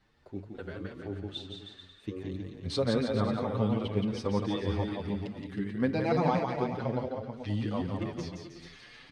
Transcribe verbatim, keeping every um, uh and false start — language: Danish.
kunne være mere fokus, fik vi. Men sådan er det, når man kommer noget spændende, så må det hoppe op i køen. Men den er på vej, den kommer lige om lidt.